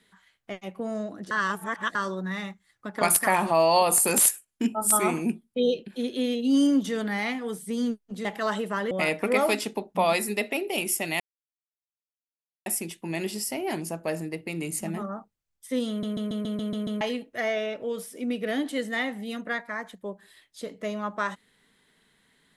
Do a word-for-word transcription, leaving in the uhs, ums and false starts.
é, com a cavalo, né? Com Com aquelas as carroças. carroças. Aham. Sim. E, e, e índio, né? Os índios, aquela rivalidade. É, porque Aquela foi tipo pós-independência, né? Assim, tipo, menos de cem anos após a independência, né? Aham. Sim. Aí é, os imigrantes, né, vinham para cá, tipo, ti- tem uma parte